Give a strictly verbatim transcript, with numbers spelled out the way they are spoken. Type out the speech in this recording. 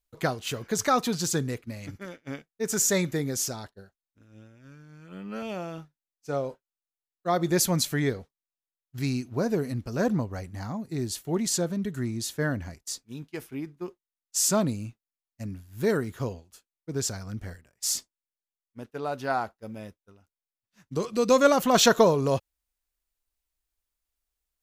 Calcio, because calcio is just a nickname. It's the same thing as soccer. I don't know. So, Robbie, this one's for you. The weather in Palermo right now is forty-seven degrees Fahrenheit. Minchia freddo. Sunny and very cold for this island paradise. Mette la giacca, mettela. Do- do- dove la flasciacollo?